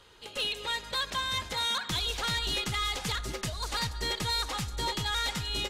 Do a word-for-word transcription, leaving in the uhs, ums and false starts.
हिम्मत बाजा आई हाय राजा जोहत रहत लागी